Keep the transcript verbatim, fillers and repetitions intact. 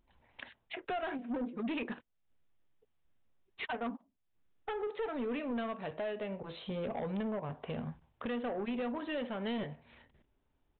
특별한 요리가 처럼 한국처럼 요리 문화가 발달된 곳이 없는 것 같아요. 그래서 오히려 호주에서는